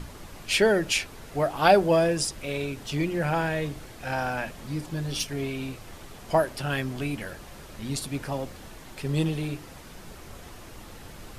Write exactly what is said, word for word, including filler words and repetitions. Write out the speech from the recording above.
church where I was a junior high uh, youth ministry part-time leader. It used to be called Community